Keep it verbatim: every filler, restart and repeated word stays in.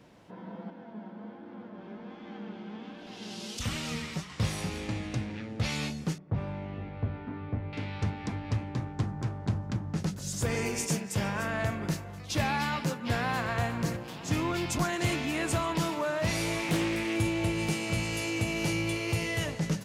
Space and time, child of nine, two and twenty years on the way.